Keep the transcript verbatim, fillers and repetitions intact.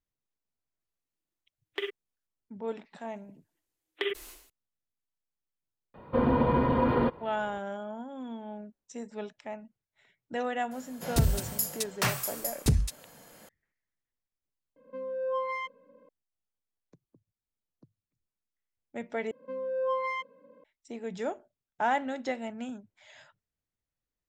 Volcán. Wow. Sí, es volcán. Devoramos en todos los sentidos de la palabra. Me parece. ¿Sigo yo? Ah, no, ya gané.